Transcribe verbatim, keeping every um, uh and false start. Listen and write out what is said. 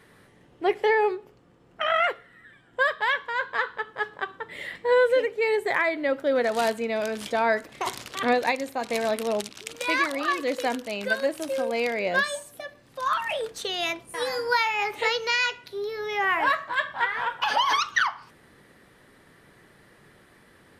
Look through them. Ah! Those are the cutest. I had no clue what it was. You know, it was dark. I, was, I just thought they were like little figurines or something. But this is hilarious. My safari chance. You were so not cute.